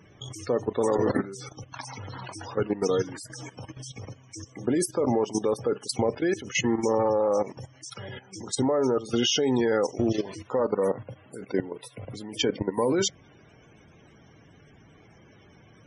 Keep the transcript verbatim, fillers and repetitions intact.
Так вот она выглядит. Входи миролист. Блистер можно достать, посмотреть. В общем, максимальное разрешение у кадра этой вот замечательной малышки